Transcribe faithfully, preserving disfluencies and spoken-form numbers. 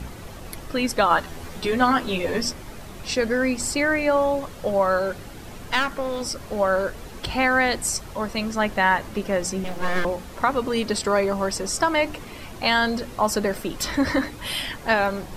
please God, do not use sugary cereal or apples or carrots or things like that, because you will probably destroy your horse's stomach and also their feet. um,